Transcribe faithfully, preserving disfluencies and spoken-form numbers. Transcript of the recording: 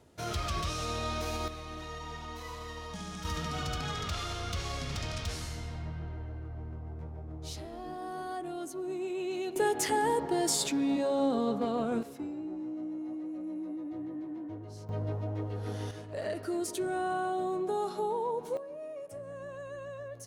Shadows weave the tapestry of our fears. Echoes drown the hope we